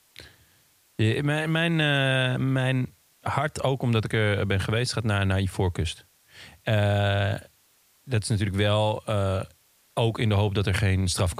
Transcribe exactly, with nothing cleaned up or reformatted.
Ja, mijn, mijn, uh, mijn hart, ook omdat ik er ben geweest, gaat naar, naar Ivoorkust. Uh, dat is natuurlijk wel uh, ook in de hoop dat er geen straf